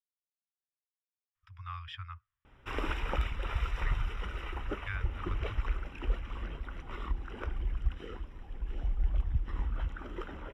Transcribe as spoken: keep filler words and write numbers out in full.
התמונה הראשונה. כן, זה בטוח.